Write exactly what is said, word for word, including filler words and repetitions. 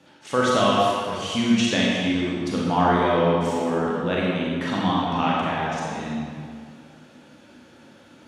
First off, a huge thank you to Mario for letting me come on the podcast